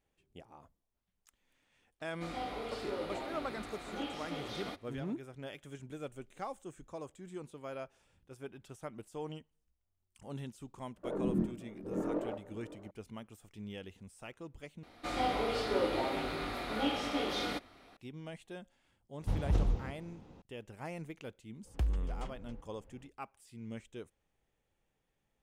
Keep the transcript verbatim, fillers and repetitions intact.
Ja. Ähm, okay, aber spielen wir mal ganz kurz zurück zum eigentlichen Thema, weil wir mhm. haben gesagt, ne, Activision Blizzard wird gekauft, so für Call of Duty und so weiter. Das wird interessant mit Sony. Und hinzu kommt bei Call of Duty, dass es aktuell die Gerüchte gibt, dass Microsoft den jährlichen Cycle brechen geben möchte und vielleicht auch einen der drei Entwicklerteams, die da arbeiten an Call of Duty, abziehen möchte.